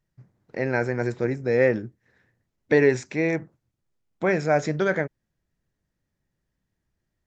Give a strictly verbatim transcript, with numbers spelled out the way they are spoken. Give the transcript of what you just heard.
en las, en las stories de él. Pero es que, pues, o sea, siento que acá